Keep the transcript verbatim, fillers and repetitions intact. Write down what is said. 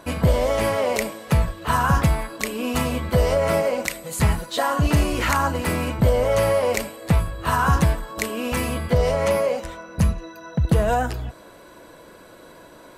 Holiday, let's have a jolly holiday. Holiday, yeah.